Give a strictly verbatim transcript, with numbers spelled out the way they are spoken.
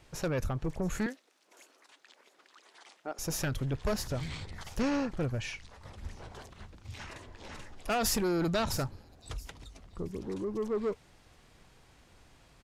Ça va être un peu confus. Ah, ça c'est un truc de poste. Oh la vache. Ah, c'est le, le bar ça. Go, go, go, go, go, go, go.